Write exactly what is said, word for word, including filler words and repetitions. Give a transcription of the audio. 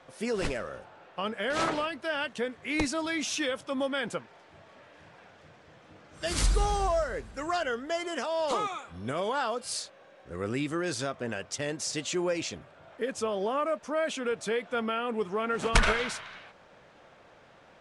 Fielding error. An error like that can easily shift the momentum. They scored! The runner made it home! No outs. The reliever is up in a tense situation. It's a lot of pressure to take the mound with runners on base.